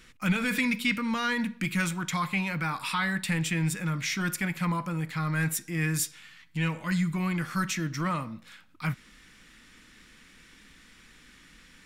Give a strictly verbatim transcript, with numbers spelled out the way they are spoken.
Another thing to keep in mind, because we're talking about higher tensions, and I'm sure it's going to come up in the comments, is, you know, are you going to hurt your drum? I've